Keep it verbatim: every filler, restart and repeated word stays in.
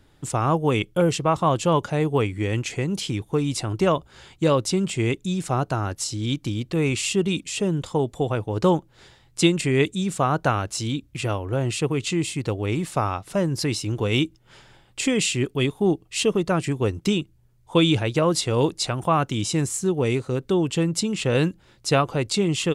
法委二十八号召开委员全体会议，强调要坚决依法打击敌对势力渗透破坏活动，坚决依法打击扰乱社会秩序的违法犯罪行为，确实维护社会大局稳定。会议还要求强化底线思维和斗争精神，加快建设